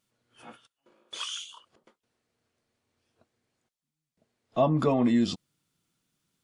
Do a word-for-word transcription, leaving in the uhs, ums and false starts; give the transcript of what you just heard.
I'm going to use